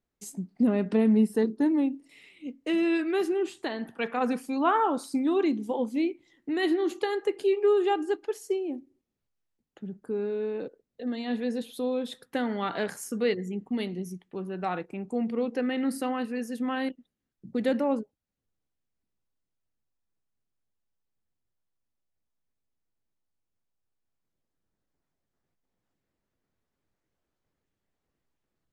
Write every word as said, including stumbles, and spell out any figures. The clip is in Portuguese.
Não é para mim, certamente. Eh, mas num instante, por acaso eu fui lá ao senhor e devolvi, mas num instante aquilo já desaparecia. Porque também às vezes as pessoas que estão a, a receber as encomendas e depois a dar a quem comprou também não são às vezes mais cuidadosas.